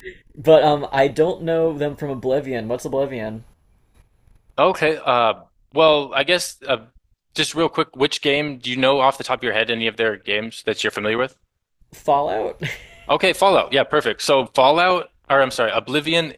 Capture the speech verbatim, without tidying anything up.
But um, I don't know them from Oblivion. What's Oblivion? Okay. Uh, well, I guess uh, just real quick, which game do you know off the top of your head? Any of their games that you're familiar with? Fallout? Okay, Fallout. Yeah, perfect. So Fallout, or I'm sorry, Oblivion